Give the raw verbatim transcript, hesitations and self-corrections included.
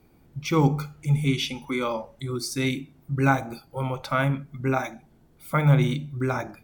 Joke in Haitian Creole, you say blague. One more time, blague. Finally, blague.